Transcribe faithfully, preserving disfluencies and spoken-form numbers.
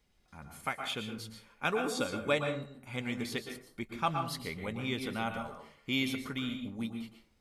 and factions, and also when Henry the Sixth becomes king, when he is an adult, he is a pretty weak